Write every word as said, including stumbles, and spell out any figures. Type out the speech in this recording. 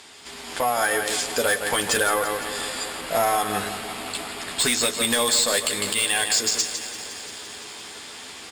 five that I pointed out. Um, please let me know so I can gain access